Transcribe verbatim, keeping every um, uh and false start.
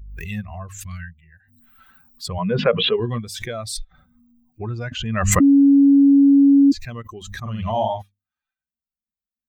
in our fire gear. So on this episode, we're going to discuss what is actually in our fire. These chemicals coming off